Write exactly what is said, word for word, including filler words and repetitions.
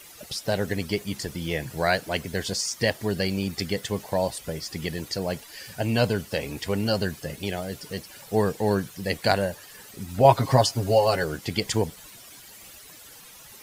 steps that are going to get you to the end, right? Like, there's a step where they need to get to a crawl space to get into, like, another thing, to another thing, you know, it's, it's or, or they've got to walk across the water to get to a